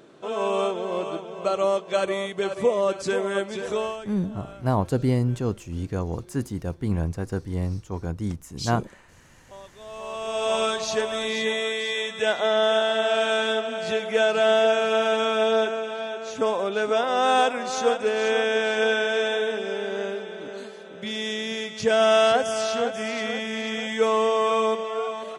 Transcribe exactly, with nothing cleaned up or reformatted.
好，那我这边就举一个我自己的病人在这边做个例子。那